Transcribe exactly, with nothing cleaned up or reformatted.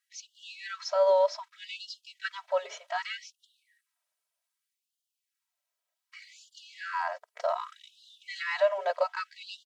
si hubiera usado osos polar en sus campañas publicitarias. Exacto. Y le dieron una Coca-Cola.